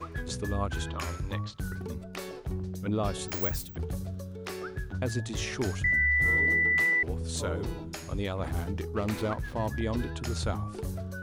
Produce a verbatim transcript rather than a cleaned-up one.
It's the largest island next to Britain and lies to the west of it. As it is shorter, so, on the other hand, it runs out far beyond it to the south.